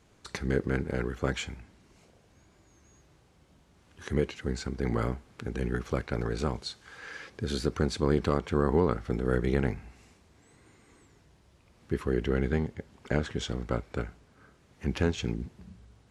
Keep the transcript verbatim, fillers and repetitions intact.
commitment and reflection. You commit to doing something well, and then you reflect on the results. This is the principle he taught to Rahula from the very beginning. Before you do anything, ask yourself about the intention